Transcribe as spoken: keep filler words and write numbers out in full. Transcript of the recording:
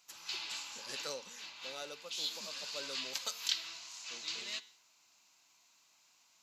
Ito, pangalan pa, tupak ang kapal na mukha.